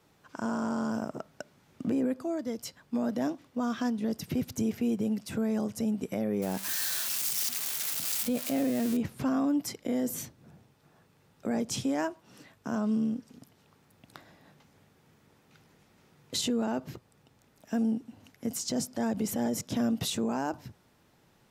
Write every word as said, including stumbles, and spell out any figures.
Uh, we recorded more than one hundred fifty feeding trails in the area. The area we found is right here. Um, Shuab. Um, it's just uh, besides Camp Shuab.